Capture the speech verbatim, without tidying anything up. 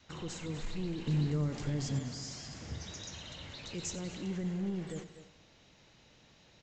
Khusro, feel in your presence. It's like even me that